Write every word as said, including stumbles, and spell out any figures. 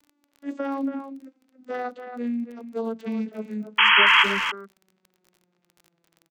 We found out that the ability of infrastructure